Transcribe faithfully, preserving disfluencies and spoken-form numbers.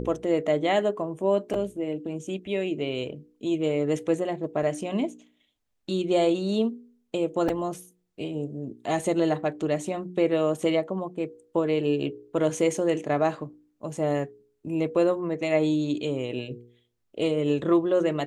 reporte detallado con fotos del principio y de, y de después de las reparaciones, y de ahí eh, podemos eh, hacerle la facturación, pero sería como que por el proceso del trabajo. O sea, le puedo meter ahí el, el rublo de